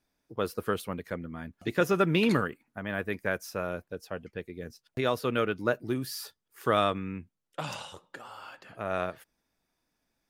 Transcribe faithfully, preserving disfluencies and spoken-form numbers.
was the first one to come to mind because of the memery. I mean, I think that's uh, that's hard to pick against. He also noted Let Loose from... Oh, God. Uh,